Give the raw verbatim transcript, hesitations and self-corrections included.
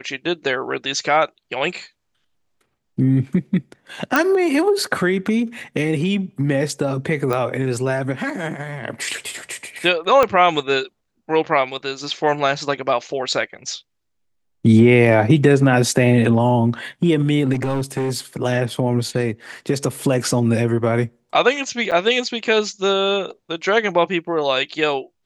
What you did there, Ridley Scott. Yoink. Mhm. I mean, it was creepy, and he messed up Piccolo and was laughing. The the only problem with it, real problem with it, is this form lasted like about four seconds. Yeah, he does not stand it long. He immediately goes to his last form to say, just to flex on the everybody. I think it's be I think it's because the the Dragon Ball people are like, yo,